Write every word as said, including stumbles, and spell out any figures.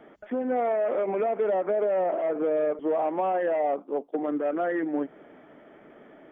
چون ملا برادر از زعمای و قماندانای